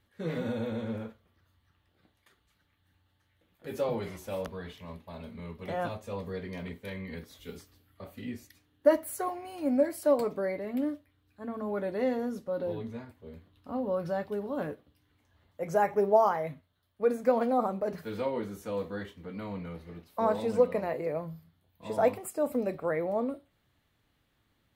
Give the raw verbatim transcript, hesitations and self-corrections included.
It's always a celebration on Planet Moo, but yeah. It's not celebrating anything, it's just a feast. That's so mean. They're celebrating. I don't know what it is, but... Well, uh... exactly. Oh, well, exactly what? Exactly why? What is going on? But there's always a celebration, but no one knows what it's for. Oh, she's looking at you. She's, oh. I can steal from the gray one.